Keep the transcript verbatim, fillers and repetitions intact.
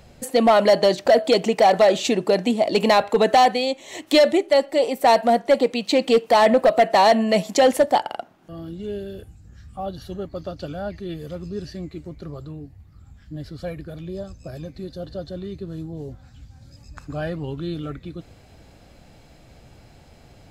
ने मामला दर्ज करके अगली कार्रवाई शुरू कर दी है। लेकिन आपको बता दें कि अभी तक इस आत्महत्या के पीछे के कारणों का पता नहीं चल सका। ये आज सुबह पता चला कि रघुबीर सिंह की पुत्र वधू ने सुसाइड कर लिया। पहले तो ये चर्चा चली कि भाई वो गायब हो गई लड़की को